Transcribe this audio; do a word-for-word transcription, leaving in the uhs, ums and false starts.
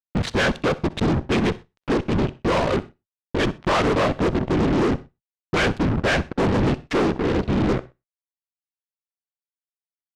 snatched up the two biggest fish in his jaws, and trotted off over to the woods, glancing back over his shoulder as he looked.